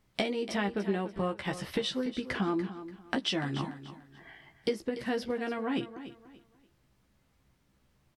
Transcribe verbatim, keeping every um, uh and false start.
any type of notebook has officially become a journal is because we're going to write.